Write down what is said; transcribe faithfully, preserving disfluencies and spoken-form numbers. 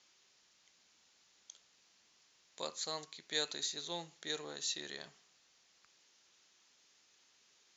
пацанки пятый сезон первая серия